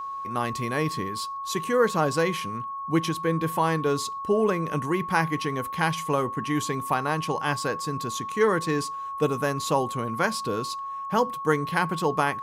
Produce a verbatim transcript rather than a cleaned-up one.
nineteen eighties, securitization, which has been defined as pooling and repackaging of cash flow producing financial assets into securities that are then sold to investors, helped bring capital back